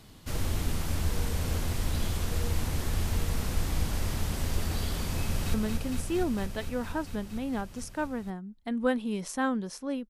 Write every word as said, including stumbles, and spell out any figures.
them in concealment that your husband may not discover them, and when he is sound asleep,